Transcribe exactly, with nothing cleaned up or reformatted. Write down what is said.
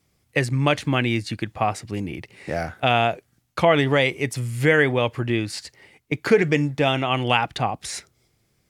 as much money as you could possibly need. Yeah. Uh, Carly Rae, it's very well produced. It could have been done on laptops.